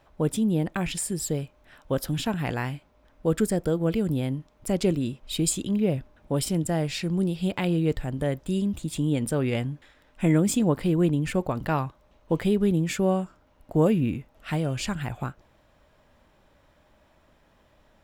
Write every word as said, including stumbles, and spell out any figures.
我今年二十四岁，我从上海来，我住在德国六年，在这里学习音乐。我现在是慕尼黑爱乐乐团的低音提琴演奏员，很荣幸我可以为您说广告。我可以为您说国语还有上海话。